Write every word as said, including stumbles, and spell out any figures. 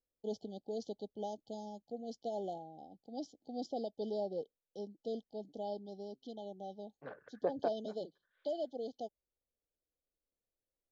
Pero es que me acuesto, qué placa, ¿cómo está la, cómo es, cómo está la pelea de Entel contra A M D? ¿Quién ha ganado? Supongo que A M D. Todo por esta